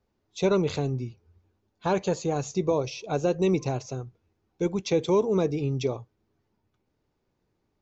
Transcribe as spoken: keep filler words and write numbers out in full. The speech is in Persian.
چرا میخندی؟ هر کسی هستی باش، ازت نمیترسم. بگو چطور اومدی اینجا؟